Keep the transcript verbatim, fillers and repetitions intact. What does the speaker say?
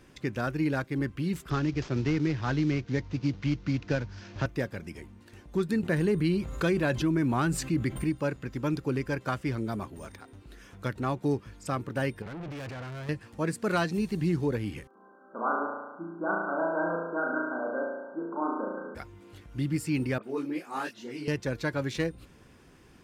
के दादरी इलाके में बीफ खाने के संदेह में हाल ही में एक व्यक्ति की पीट पीट कर हत्या कर दी गई। कुछ दिन पहले भी कई राज्यों में मांस की बिक्री पर प्रतिबंध को लेकर काफी हंगामा हुआ था। घटनाओं को सांप्रदायिक रंग दिया जा रहा है और इस पर राजनीति भी हो रही है। क्या खाया जाए और क्या न खाया जाए, ये कौन करेगा? बीबीसी इंडिया बोल में आज यही है चर्चा का विषय।